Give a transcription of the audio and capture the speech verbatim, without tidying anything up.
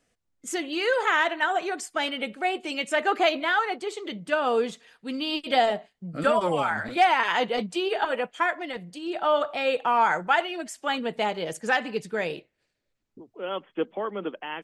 So you had, and I'll let you explain it, a great thing. It's like, okay, now in addition to Doge, we need a D O R. Yeah, a, a D O, a Department of D O A R. Why don't you explain what that is? Because I think it's great. Well, it's Department of Ag